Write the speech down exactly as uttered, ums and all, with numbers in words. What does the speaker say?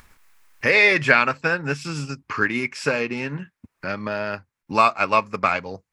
Hey, Jonathan, this is pretty exciting. I'm uh, lo- I love the Bible.